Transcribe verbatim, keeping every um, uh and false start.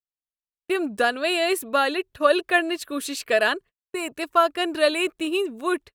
تم دۄنوے ٲسۍ بالہِ ٹھۄل کڑنٕچ کوٗشش کران تہٕ اتفاقن رلییہِ تہنٛدۍ وُٹھۍ۔